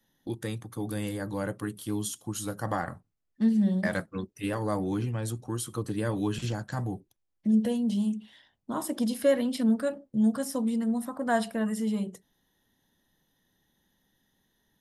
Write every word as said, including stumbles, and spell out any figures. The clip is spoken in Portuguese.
o tempo que eu ganhei agora porque os cursos acabaram. Uhum. Era pra eu ter aula hoje, mas o curso que eu teria hoje já acabou. Entendi. Nossa, que diferente. Eu nunca, nunca soube de nenhuma faculdade que era desse jeito.